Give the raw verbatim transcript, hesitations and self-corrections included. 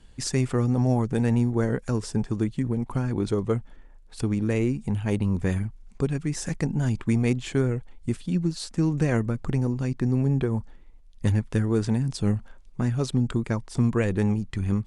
safer on the moor than anywhere else until the hue and cry was over, so we lay in hiding there. But every second night we made sure if he was still there by putting a light in the window, and if there was an answer, my husband took out some bread and meat to him,